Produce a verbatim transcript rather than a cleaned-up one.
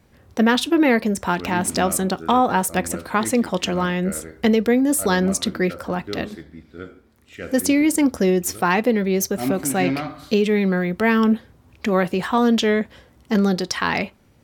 The Mashed Up Americans podcast delves into all aspects of crossing culture lines, and they bring this lens to Grief Collected. The series includes five interviews with folks like Adrienne Maree Brown, Dorothy Hollinger, and Linda Tai.